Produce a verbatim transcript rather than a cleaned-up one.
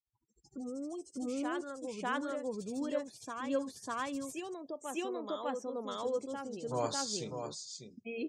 muito puxado na puxado gordura, na gordura e eu saio, eu saio. Se eu não tô passando, se eu não tô mal, passando mal, eu tô sentindo que tá vindo. Nossa, sim.